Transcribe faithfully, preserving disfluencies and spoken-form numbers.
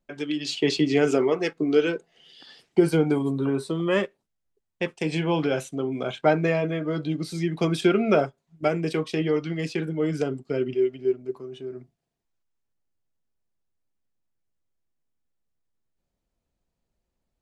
bir ilişki yaşayacağın zaman hep bunları göz önünde bulunduruyorsun ve hep tecrübe oluyor aslında bunlar. Ben de yani böyle duygusuz gibi konuşuyorum da ben de çok şey gördüm geçirdim, o yüzden bu kadar biliyorum, biliyorum da konuşuyorum.